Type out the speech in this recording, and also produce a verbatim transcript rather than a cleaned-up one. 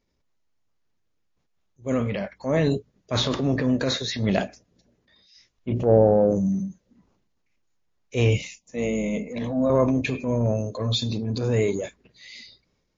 Bueno, mira, con él pasó como que un caso similar. Tipo, este, él jugaba mucho con, con los sentimientos de ella.